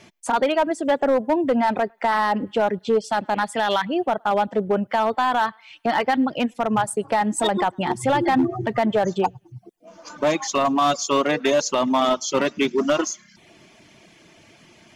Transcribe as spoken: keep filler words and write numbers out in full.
Saat ini kami sudah terhubung dengan rekan Georgie Santana Silalahi, wartawan Tribun Kaltara, yang akan menginformasikan selengkapnya. Silakan rekan Georgie. Baik, selamat sore Dea, selamat sore Tribuners.